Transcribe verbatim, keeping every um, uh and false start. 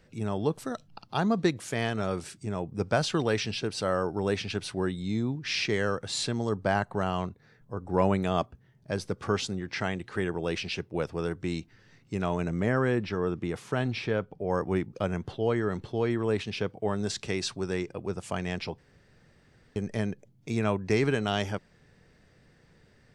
You know, look for, I'm a big fan of, you know, the best relationships are relationships where you share a similar background or growing up as the person you're trying to create a relationship with, whether it be, you know, in a marriage, or whether it be a friendship, or an employer-employee relationship, or in this case with a with a financial. And, and you know, David and I have